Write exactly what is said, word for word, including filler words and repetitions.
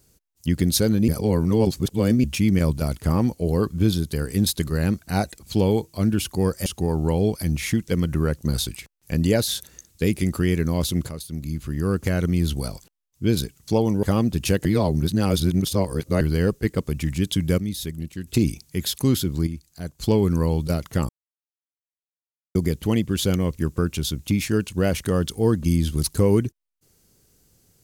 You can send an email or knowles with blame at gmail dot com or visit their Instagram at flow underscore underscore roll and shoot them a direct message. And yes, they can create an awesome custom gi for your academy as well. Visit flow and roll dot com to check your album. Now, as an installer there, pick up a Jiu-Jitsu Dummy signature tee exclusively at flow and roll dot com. You'll get twenty percent off your purchase of t-shirts, rash guards, or gis with code